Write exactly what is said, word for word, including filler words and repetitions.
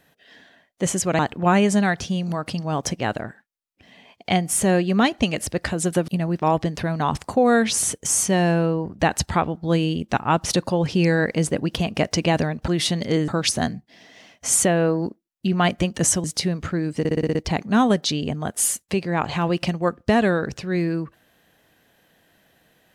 This is what I thought. Why isn't our team working well together? And so you might think it's because of the, you know, we've all been thrown off course. So that's probably the obstacle here, is that we can't get together, and pollution is person. So you might think the solution is to improve the technology, and let's figure out how we can work better through